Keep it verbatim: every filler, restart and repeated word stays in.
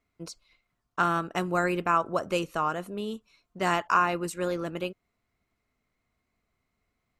um, and worried about what they thought of me that I was really limiting